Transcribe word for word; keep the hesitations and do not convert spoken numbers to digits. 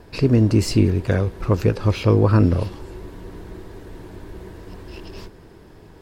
Felly mynd i Sul i gael profiad hollol wahanol.